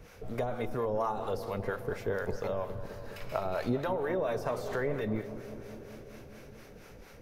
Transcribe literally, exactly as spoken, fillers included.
got me through a lot this winter for sure. So uh, you don't realize how stranded you